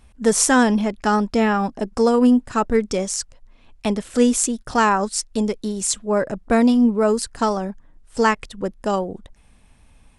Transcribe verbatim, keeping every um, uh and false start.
The sun had gone down a glowing copper disk, and the fleecy clouds in the east were a burning rose color flecked with gold.